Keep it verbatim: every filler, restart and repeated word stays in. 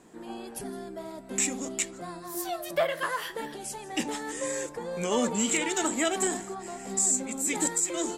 信じてるからもう逃げるのはやめて。染みついた血も